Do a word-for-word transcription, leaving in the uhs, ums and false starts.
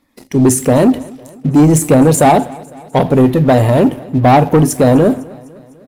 to be scanned. These scanners are operated by hand. Barcode scanner